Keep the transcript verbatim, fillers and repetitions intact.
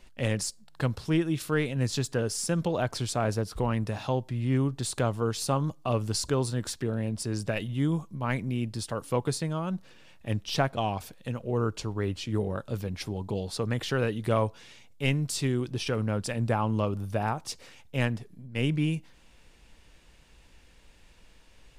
and it's completely free, and it's just a simple exercise that's going to help you discover some of the skills and experiences that you might need to start focusing on and check off in order to reach your eventual goal. So make sure that you go into the show notes and download that, and maybe